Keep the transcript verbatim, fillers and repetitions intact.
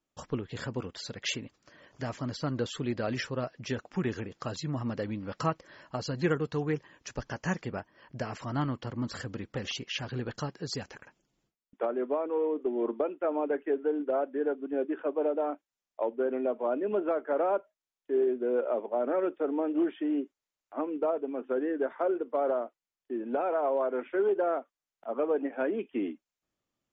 خپلو کې خبرو ته سره کښیني. د افغانستان د سولې د عالي شورا جګپوړي غړي قاضي محمد امین وقات ازادي راډیو ته وویل چې په قطر کې به د افغانانو ترمنځ خبرې پیل شي. ښاغلي وقات زیاته کړه طالبانو د اوربند آماده کېدل دا ډېره بنیادي خبره ده او بین الافغاني مذاکرات چې د افغانانو ترمنځ وشي هم دا د مسلې د حل لپاره لاره هواره شوې ده هغه به نهایي کړي.